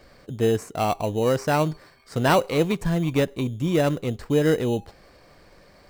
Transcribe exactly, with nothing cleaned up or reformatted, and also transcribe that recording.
this uh, Aurora sound. So now every time you get a D M in Twitter, it will